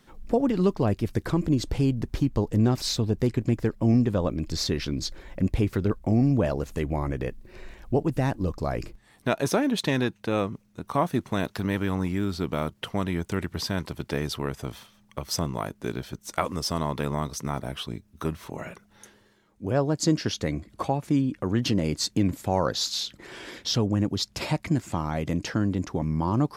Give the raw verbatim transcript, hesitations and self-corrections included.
What would it look like if the companies paid the people enough so that they could make their own development decisions and pay for their own well if they wanted it? What would that look like? Now, as I understand it, uh, the coffee plant can maybe only use about twenty or thirty percent of a day's worth of, of sunlight, that if it's out in the sun all day long, it's not actually good for it. Well, that's interesting. Coffee originates in forests. So when it was technified and turned into a monocropping